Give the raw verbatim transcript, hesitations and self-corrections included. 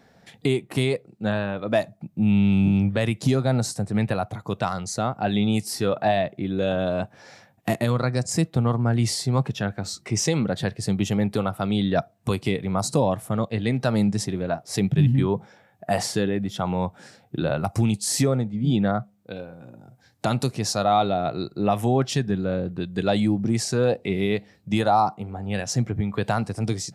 E che, eh, vabbè, mh, Barry Keoghan sostanzialmente la tracotanza. All'inizio è il... è un ragazzetto normalissimo che, cerca, che sembra cerchi semplicemente una famiglia poiché è rimasto orfano, e lentamente si rivela sempre mm-hmm. di più essere, diciamo, la, la punizione divina, eh, tanto che sarà la, la voce del, de, della hubris, e dirà in maniera sempre più inquietante, tanto che si,